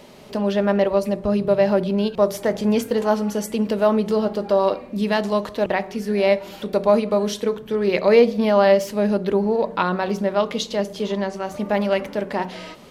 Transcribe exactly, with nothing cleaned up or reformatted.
tomu, že máme rôzne pohybové hodiny. V podstate nestretla som sa s týmto veľmi dlho. Toto divadlo, ktoré praktizuje túto pohybovú štruktúru, je ojedinelé svojho druhu a mali sme veľké šťastie, že nás vlastne pani lektorka